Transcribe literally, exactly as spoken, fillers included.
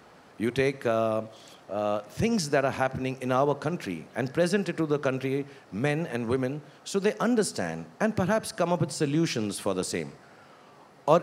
You take uh, uh, things that are happening in our country and present it to the country, men and women, so they understand and perhaps come up with solutions for the same. और